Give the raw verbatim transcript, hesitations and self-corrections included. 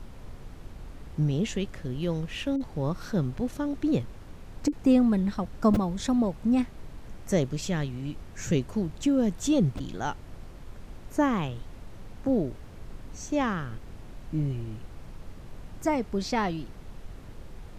没水可用，生活很不方便。Trước tiên mình học câu mẫu số một nha. 再不下雨，水库就要见底了。再不下雨，再不下雨，